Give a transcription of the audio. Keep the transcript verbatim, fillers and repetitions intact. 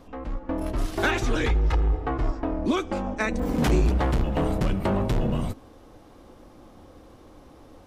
Ashley! Look at me!